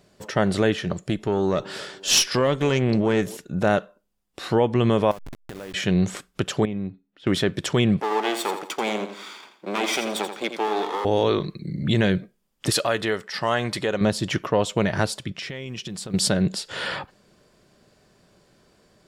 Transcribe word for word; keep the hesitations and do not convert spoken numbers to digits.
translation, of people uh, struggling with that problem of articulation f- between, so we say, between borders or between nations or people, or, you know, this idea of trying to get a message across when it has to be changed in some sense.